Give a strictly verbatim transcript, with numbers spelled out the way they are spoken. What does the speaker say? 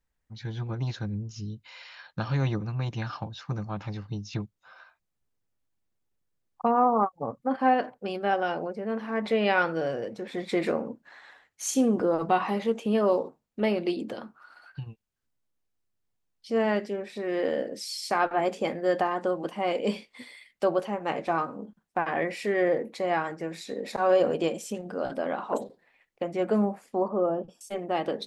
就如果力所能及，然后又有那么一点好处的话，他就会救。哦，那他明白了。我觉得他这样的就是这种性格吧，还是挺有魅力的。嗯，现在就是傻白甜的，大家都不太都不太买账，反而是这样，就是稍微有一点性格的，然后感觉更符合现代的